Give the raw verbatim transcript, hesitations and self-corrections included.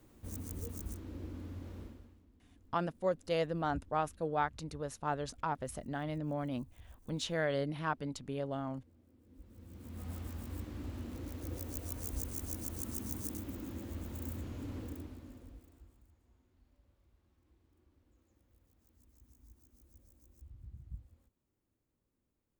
On the fourth day of the month, Roscoe walked into his father's office at nine in the morning when Sheridan happened to be alone.